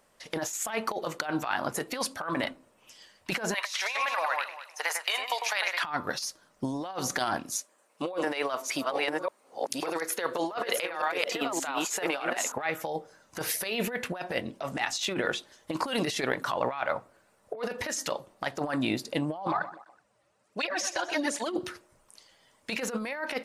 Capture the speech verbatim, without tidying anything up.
in a cycle of gun violence. It feels permanent because an extreme minority that has infiltrated Congress loves guns more than they love people. Whether it's their beloved A R fifteen style semi-automatic rifle, the favorite weapon of mass shooters, including the shooter in Colorado, or the pistol like the one used in Walmart. We are stuck in this loop because America